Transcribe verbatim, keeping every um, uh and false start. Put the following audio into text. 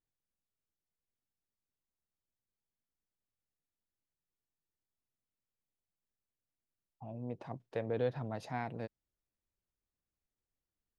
อ๋อมีทับเต็มไปด้วยธรรมชาติเลย